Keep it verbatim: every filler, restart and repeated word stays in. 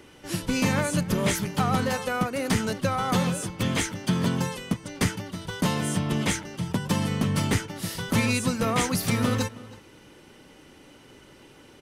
Behind the doors we all left out in the dark. Greed will always fuel the